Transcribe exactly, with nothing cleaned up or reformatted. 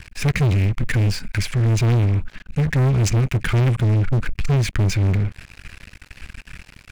Secondly, because, as far as I know, that girl is not the kind of girl who could please Prince Enda.